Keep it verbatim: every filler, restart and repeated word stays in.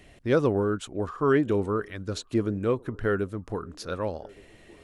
The other words were hurried over and thus given no comparative importance at all.